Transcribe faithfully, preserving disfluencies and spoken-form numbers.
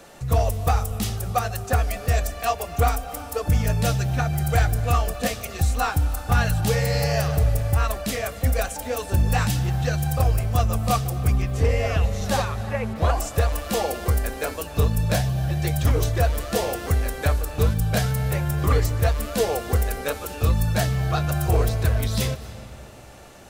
Called Pop, and by the time your next album drop, there'll be another copy rap clone taking your slot. Might as well, I don't care if you got skills or not, you're just phony motherfucker, we can tell. Stop. Take one step forward and never look back, and take two steps forward and never look back, take three steps forward and never look back. By the fourth step you see